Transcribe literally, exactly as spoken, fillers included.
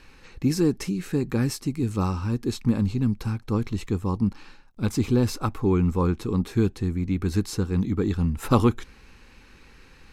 Diese tiefe geistige Wahrheit ist mir an jenem Tag deutlich geworden, als ich Les abholen wollte und hörte, wie die Besitzerin über ihren verrückten